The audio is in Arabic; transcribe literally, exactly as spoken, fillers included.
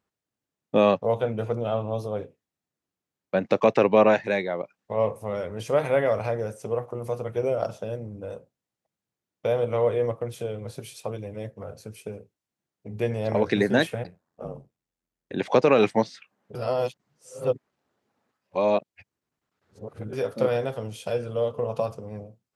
اه. هو كان بياخدني معاه من وهو صغير. فانت قطر بقى رايح راجع بقى. اه فمش رايح راجع ولا حاجة، بس بروح كل فترة كده عشان فاهم اللي هو ايه، ما كنتش ما اسيبش اصحابي اللي هناك، ما اسيبش الدنيا يعني ما اصحابك اللي تتقفلش، هناك فاهم. اه. اللي في قطر ولا في مصر؟ لا، اه. خليتي اكتر هنا، فمش عايز اللي هو اكون قطعت من هنا.